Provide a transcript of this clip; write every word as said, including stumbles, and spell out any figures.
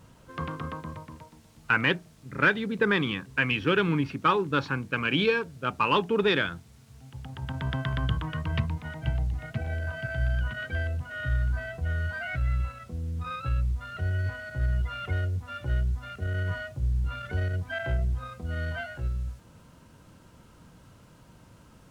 Emet Ràdio Vitamènia, emissora municipal de Santa Maria de Palautordera.